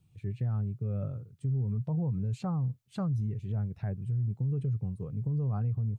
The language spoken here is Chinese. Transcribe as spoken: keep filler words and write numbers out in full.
是这样一个，就是我们包括我们的上上级也是这样一个态度，就是你工作就是工作，你工作完了以后你